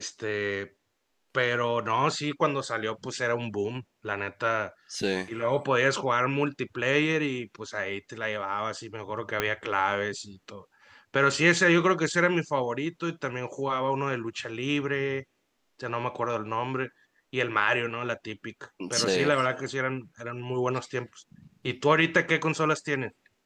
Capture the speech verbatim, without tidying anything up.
Este, pero no, sí, cuando salió, pues era un boom, la neta. Sí. Y luego podías jugar multiplayer y pues ahí te la llevabas y me acuerdo que había claves y todo. Pero sí, ese yo creo que ese era mi favorito y también jugaba uno de lucha libre, ya no me acuerdo el nombre, y el Mario, ¿no? La típica. Pero sí, Sí. la verdad que sí eran, eran muy buenos tiempos. ¿Y tú ahorita qué consolas tienes?